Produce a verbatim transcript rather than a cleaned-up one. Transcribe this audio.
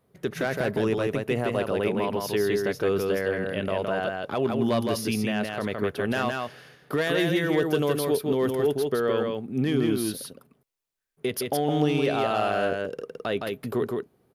The track, the track I, believe, I, believe, I think they have like a late model series that goes there and, and all that. I would, I would love, love to see NASCAR, NASCAR make a return. Now, now granted, here with the North, North, North Wilkesboro news, it's, it's only uh, like, like